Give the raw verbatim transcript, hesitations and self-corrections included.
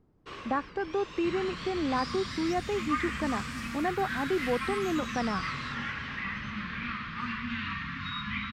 Doctor ᱫᱚ ᱛᱤᱨᱮ ᱢᱤᱫᱴᱮᱱ ᱞᱟᱹᱴᱩ ᱥᱩᱭ ᱟᱛᱮᱭ ᱦᱤᱡᱩᱜ ᱠᱟᱱᱟ, ᱚᱱᱟ ᱫᱚ ᱟᱹᱰᱤ ᱵᱚᱛᱚᱨ ᱧᱮᱞᱚᱜ ᱠᱟᱱᱟ᱾